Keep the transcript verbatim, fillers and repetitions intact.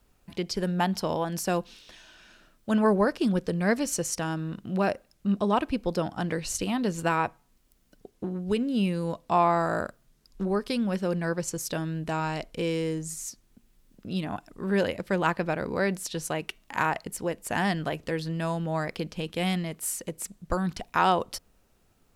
to the mental. And so when we're working with the nervous system, what a lot of people don't understand is that when you are working with a nervous system that is, you know, really, for lack of better words, just like at its wit's end, like there's no more it can take in, it's it's burnt out.